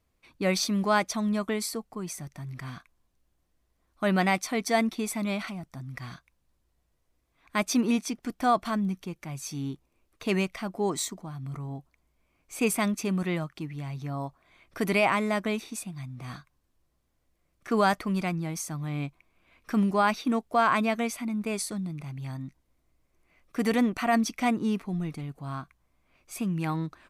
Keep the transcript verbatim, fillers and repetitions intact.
열심과 정력을 쏟고 있었던가. 얼마나 철저한 계산을 하였던가. 아침 일찍부터 밤 늦게까지 계획하고 수고함으로 세상 재물을 얻기 위하여 그들의 안락을 희생한다. 그와 동일한 열성을 금과 흰옷과 안약을 사는 데 쏟는다면 그들은 바람직한 이 보물들과 생명